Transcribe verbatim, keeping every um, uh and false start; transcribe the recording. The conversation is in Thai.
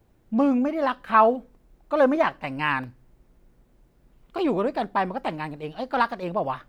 มึงไม่ได้รักเขาก็เลยไม่อยากแต่งงานก็อยู่กันด้วยกันไปมันก็แต่งงานกันเองเอ้ยก็รักกันเองเปล่าวะ